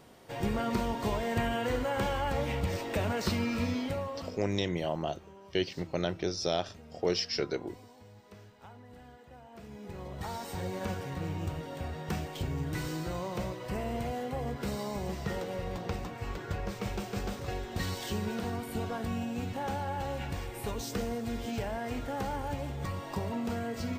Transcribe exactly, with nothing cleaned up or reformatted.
خون نمی آمد. فکر می کنم که زخم خشک شده بود.